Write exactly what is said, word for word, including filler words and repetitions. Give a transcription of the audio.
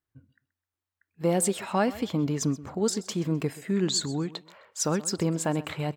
Wer sich häufig in diesem positiven Gefühl suhlt, soll zudem seine Kreativität